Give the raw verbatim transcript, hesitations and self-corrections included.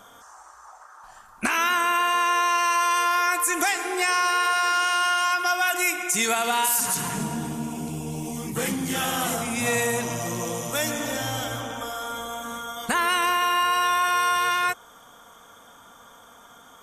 Chihuahua.